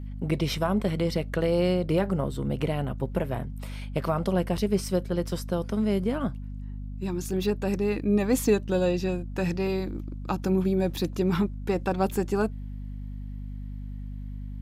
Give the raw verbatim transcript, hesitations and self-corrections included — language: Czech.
Když vám tehdy řekli diagnózu migréna poprvé, jak vám to lékaři vysvětlili, co jste o tom věděla? Já myslím, že tehdy nevysvětlili, že tehdy, a to mluvíme před těma dvaceti pěti let,